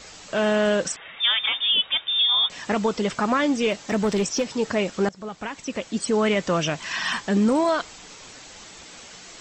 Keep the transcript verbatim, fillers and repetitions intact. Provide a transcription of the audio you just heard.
э, работали в команде, работали с техникой, у нас была практика и теория тоже. Но